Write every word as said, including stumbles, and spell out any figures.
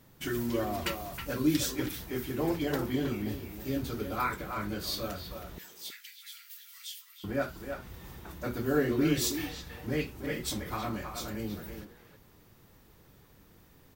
to uh, at least, if, if you don't intervene into the docket on this uh, yeah, yeah. at the very least, make, make some comments. I mean,